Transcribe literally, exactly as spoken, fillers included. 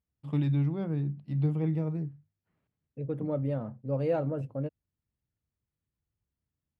entre les deux joueurs et il devrait le garder. Écoute-moi bien. L'Oréal, moi, je connais.